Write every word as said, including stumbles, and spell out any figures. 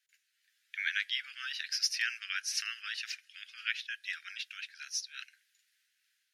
Im Energiebereich existieren bereits zahlreiche Verbraucherrechte, die aber nicht durchgesetzt werden.